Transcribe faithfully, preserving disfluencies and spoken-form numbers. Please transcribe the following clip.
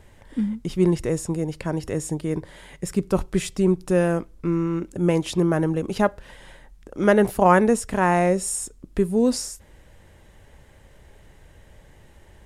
Mhm. Ich will nicht essen gehen, ich kann nicht essen gehen. Es gibt doch bestimmte mh, Menschen in meinem Leben. Ich habe meinen Freundeskreis bewusst